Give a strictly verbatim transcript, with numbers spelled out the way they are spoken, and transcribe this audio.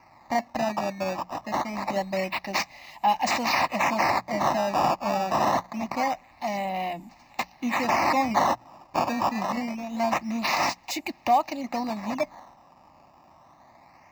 para pacientes diabéticas, essas, essas, essas uh, como que é, é, infecções estão surgindo nos TikTokers, então, na vida.